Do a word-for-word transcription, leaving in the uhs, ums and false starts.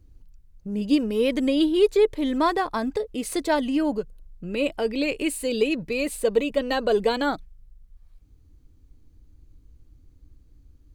मिगी मेद नेईं ही जे फिल्मा दा अंत इस चाल्ली होग। में अगले हिस्से लेई बेसबरी कन्नै बलगा ना आं।